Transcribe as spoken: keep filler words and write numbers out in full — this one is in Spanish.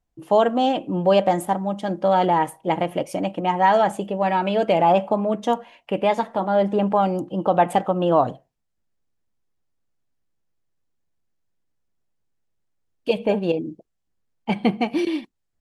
informe, voy a pensar mucho en todas las, las reflexiones que me has dado, así que bueno, amigo, te agradezco mucho que te hayas tomado el tiempo en, en conversar conmigo hoy. Que estés bien.